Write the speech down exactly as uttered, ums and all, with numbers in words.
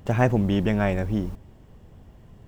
จะให้ผมบีบยังไงนะพี่